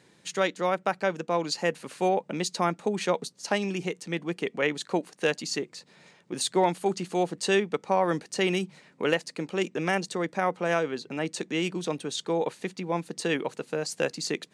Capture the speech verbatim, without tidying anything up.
Straight drive back over the bowler's head for four, and this time Paul Shot was tamely hit to mid-wicket where he was caught for thirty-six. With a score on forty-four for two, Bopara and Patini were left to complete the mandatory power play overs, and they took the Eagles onto a score of fifty-one for two off the first thirty-six.